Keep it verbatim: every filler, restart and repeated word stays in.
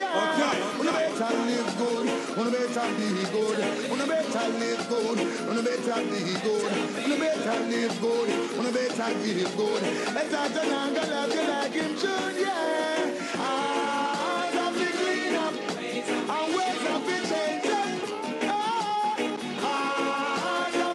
Okay. Wanna better live good, wanna better be good, wanna better live good, wanna better be good, wanna better live good, wanna better live good. Let's have to love you like him should, yeah. Ah, have to clean up, and ways have to change up.